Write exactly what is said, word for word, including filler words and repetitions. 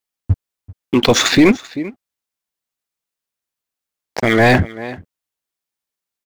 مطففين. تمام.